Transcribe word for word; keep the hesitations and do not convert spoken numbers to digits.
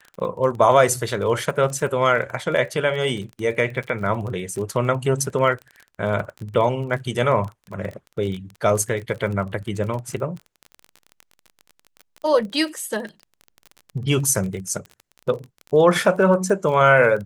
ও- ওর বাবা স্পেশালি ওর সাথে হচ্ছে তোমার, আসলে অ্যাকচুয়ালি আমি ওই ইয়ার ক্যারেক্টারটার নাম ভুলে গেছি, বুঝছো? ওর নাম কি হচ্ছে তোমার, আহ, ডং না কি যেন, মানে ওই গার্লস ক্যারেক্টারটার নামটা কি যেন ছিল? ও ডিউকসন। ডিউকসন, ডিউকসন। তো ওর সাথে হচ্ছে তোমার